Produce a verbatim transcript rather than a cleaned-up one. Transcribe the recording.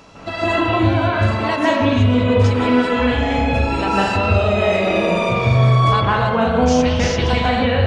La vie du petit Milfou, la forêt, à quoi bon chercher ailleurs?